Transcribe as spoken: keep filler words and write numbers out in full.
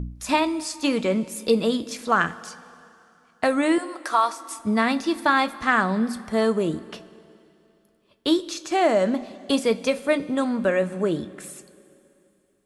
ten students in each flat. A room costs ninety-five pounds per week. Each term is a different number of weeks.